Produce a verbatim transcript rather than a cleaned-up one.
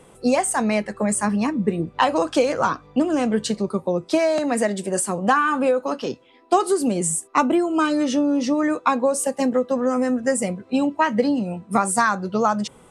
E essa meta começava em abril. Aí eu coloquei lá, não me lembro o título que eu coloquei, mas era de vida saudável, eu coloquei todos os meses, abril, maio, junho, julho, agosto, setembro, outubro, novembro, dezembro, e um quadrinho vazado do lado de